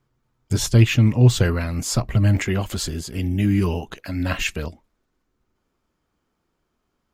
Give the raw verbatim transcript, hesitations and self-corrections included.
The station also ran supplementary offices in New York and Nashville.